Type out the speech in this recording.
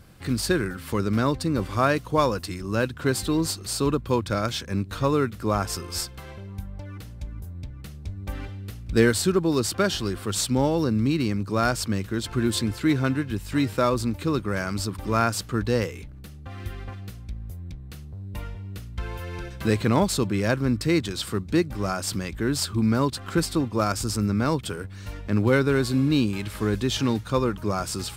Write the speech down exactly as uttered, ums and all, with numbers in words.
considered for the melting of high-quality lead crystals, soda potash, and colored glasses. They are suitable especially for small and medium glass makers producing three hundred to three thousand kilograms of glass per day. They can also be advantageous for big glass makers who melt crystal glasses in the melter and where there is a need for additional colored glasses